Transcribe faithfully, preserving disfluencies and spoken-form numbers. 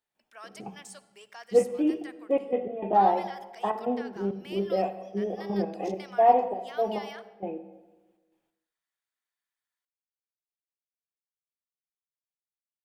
Project ನಡ್ಸೋಕ್ ಬೇಕಾದ್ರೆ The tree ಸ್ವಾತಂತ್ರ್ಯ ಕೊಟ್ಟಿ fitted nearby, ಆಮೇಲೆ ಅದು ಕೈ hanging ಕೊಟ್ಟಾಗ with, with ಮೇಲ್ನೋರು their new ನನ್ನನ್ನ owner and ದೂಷಣೆ expiring ಮಾಡೋದು that ಯಾವ so ನ್ಯಾಯ? much thing.